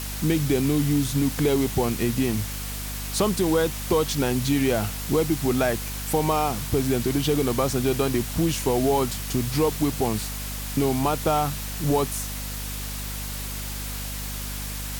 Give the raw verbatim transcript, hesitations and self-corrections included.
make dem no use nuclear weapon again. Something wey touch Nigeria, where people like former President Olusegun Obasanjo don dey push for world to drop weapons no matter what